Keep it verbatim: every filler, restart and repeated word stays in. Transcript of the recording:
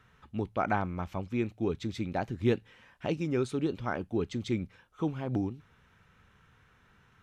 một tọa đàm mà phóng viên của chương trình đã thực hiện. Hãy ghi nhớ số điện thoại của chương trình không hai bốn